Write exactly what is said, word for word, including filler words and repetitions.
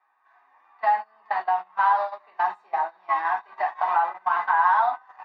dan dalam hal finansialnya tidak terlalu mahal.